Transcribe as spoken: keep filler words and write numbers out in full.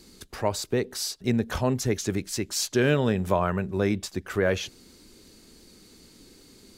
prospects in the context of its external environment lead to the creation